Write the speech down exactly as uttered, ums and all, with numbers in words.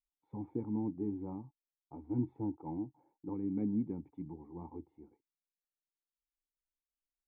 s'enfermant déjà, à vingt-cinq ans, dans les manies d'un petit bourgeois retiré.